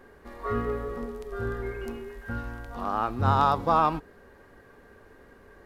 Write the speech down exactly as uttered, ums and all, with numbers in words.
Она вам